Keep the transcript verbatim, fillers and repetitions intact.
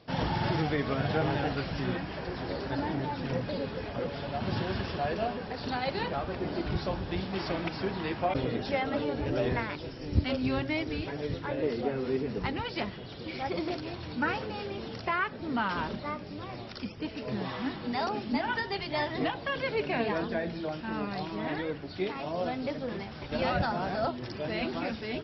Du Weber, German Industry. Schneider. Schneider? Ich arbeite in der Sonne im Süden Nepal. Germany is nice. And your name is? Anuja. My name is Dagmar. It's difficult, huh? No, not so difficult. Not so difficult. Yeah. Oh, yeah. Wonderful. Yours also. Thank you. Thank you.